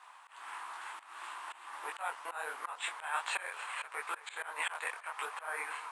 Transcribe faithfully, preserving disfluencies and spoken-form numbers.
We don't know much about it, we've literally only had it a couple of days.